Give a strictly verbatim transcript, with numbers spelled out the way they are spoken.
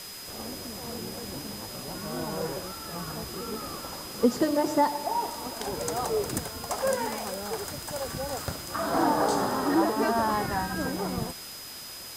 打ち込みました。